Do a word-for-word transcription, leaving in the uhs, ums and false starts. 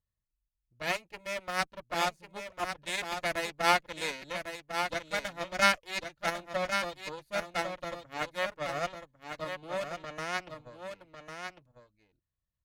Bank में मात्र passbook update करैबाक लेल जखन हमरा एक काउंटर सँ दोसर काउंटर भागय पड़ल तऽ मोन मलान मोन मलान भ गेल।